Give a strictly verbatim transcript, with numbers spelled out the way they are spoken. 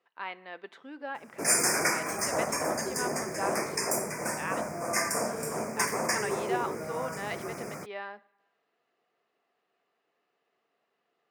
Ein äh, Betrüger im Café, der wettet immer mit jemandem und sagt, ja, ja, das kann doch jeder und so, ne, ich wette mit dir